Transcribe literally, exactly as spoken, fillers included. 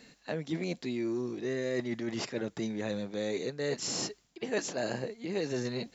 I'm giving it to you then you do this kind of thing behind my back and that's it hurts lah it hurts doesn't it